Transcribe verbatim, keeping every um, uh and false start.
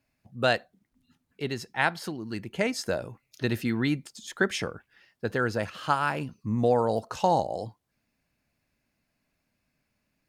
But it is absolutely the case, though, that if you read Scripture, that there is a high moral call